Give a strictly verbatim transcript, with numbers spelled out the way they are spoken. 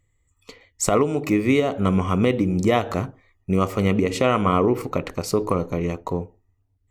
Salumu Kivia na Mohamed Mjaka ni wafanyabiashara maarufu katika soko la Kariakoo.